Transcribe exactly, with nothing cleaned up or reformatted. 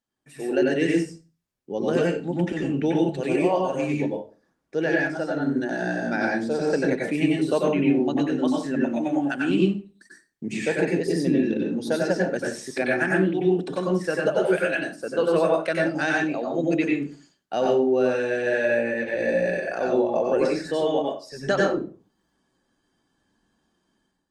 في ولاد رزق والله ممكن دوره بطريقه رهيبه. طلع مثلا مع المسلسل اللي كان فيه هند صبري وماجد المصري لما كانوا محامين، مش فاكر اسم المسلسل، بس كان عامل دور متقن تصدقوا فعلا، تصدقوا سواء كان محامي او مجرم او او او رئيس عصابه، صدقوا.